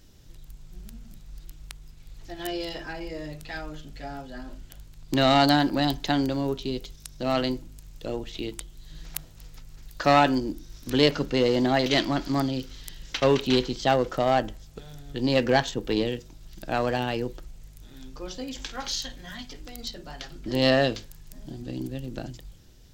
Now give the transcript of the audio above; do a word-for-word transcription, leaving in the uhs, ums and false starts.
And are your, are your cows and calves out? No, they aren't, we haven't turned them out yet. They're all in the house yet. Cod and Blake up here, you know, you didn't want money out yet, it's our cod. Mm. There's near grass up here, our eye up. Of course, these frosts at night have been so bad, haven't they? They have. They've been very bad.